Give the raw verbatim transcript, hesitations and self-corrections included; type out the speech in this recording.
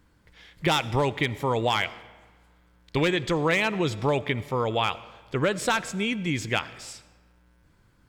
got broken for a while. The way that Duran was broken for a while. The Red Sox need these guys.